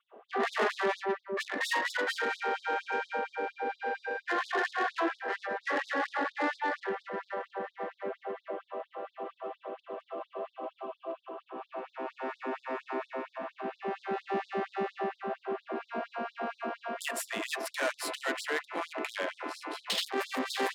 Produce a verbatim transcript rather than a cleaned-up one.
It's the It's Got Star Trek podcast.